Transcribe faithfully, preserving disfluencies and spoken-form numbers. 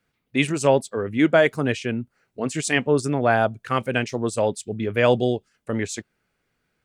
These results are reviewed by a clinician. Once your sample is in the lab, confidential results will be available from your